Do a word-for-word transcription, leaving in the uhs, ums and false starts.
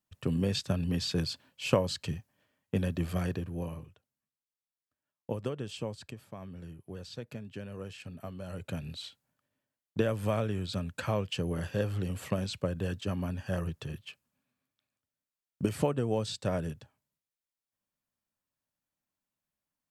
to Mister and Missus Shosky in a divided world. Although the Shosky family were second-generation Americans, their values and culture were heavily influenced by their German heritage. Before the war started,